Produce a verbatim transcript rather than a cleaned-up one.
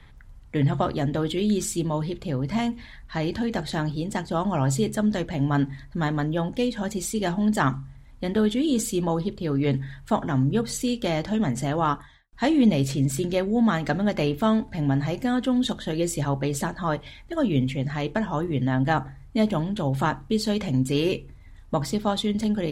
聯合國人道主義事務協調廳喺推特上譴責咗俄羅斯針對平民同埋民用基礎設施嘅空襲。人道主義事務協調員霍林沃斯嘅推文寫話，喺遠離前線嘅烏曼咁樣嘅地方，平民喺家中熟睡嘅時候被殺害，呢個完全係不可原諒㗎。呢一種做法必須停止。莫斯科宣稱佢哋